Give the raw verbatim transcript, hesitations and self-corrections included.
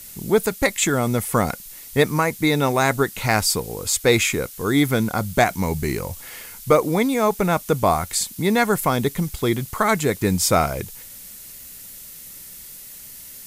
with a picture on the front. It might be an elaborate castle, a spaceship, or even a Batmobile. But when you open up the box, you never find a completed project inside.